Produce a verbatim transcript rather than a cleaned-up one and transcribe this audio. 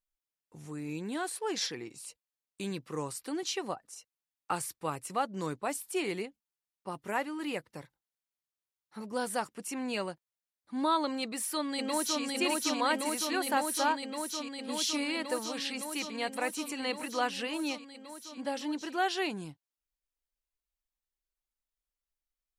Вы не ослышались. И не просто ночевать, а спать в одной постели, поправил ректор. В глазах потемнело. Мало мне бессонной ночи, истерики матери, слез отца, еще и это в высшей степени отвратительное предложение, даже не предложение.